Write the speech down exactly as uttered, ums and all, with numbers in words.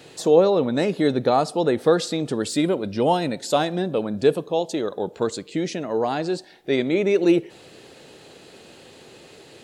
soil, and when they hear the gospel, they first seem to receive it with joy and excitement, but when difficulty or, or persecution arises, they immediately